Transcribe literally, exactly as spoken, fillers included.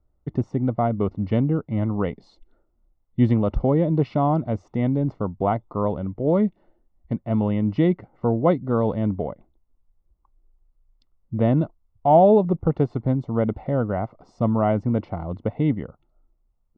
to signify both gender and race, using LaToya and Deshawn as stand-ins for black girl and boy, and Emily and Jake for white girl and boy. Then, all of the participants read a paragraph summarizing the child's behavior.